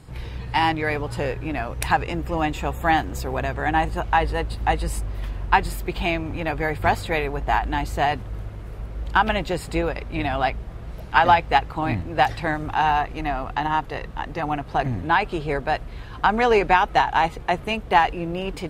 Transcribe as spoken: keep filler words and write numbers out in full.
and you're able to, you know, have influential friends or whatever. And I, I, I just, I just became, you know, very frustrated with that. And I said, I'm going to just do it. You know, like, I yeah. like that coin, mm. that term, uh, you know, and I have to, I don't want to plug mm. Nike here, but I'm really about that. I, I think that you need to